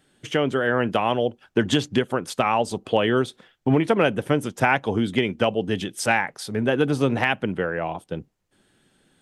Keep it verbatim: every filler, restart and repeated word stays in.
Jones or Aaron Donald. They're just different styles of players. But when you're talking about a defensive tackle who's getting double-digit sacks, I mean, that, that doesn't happen very often.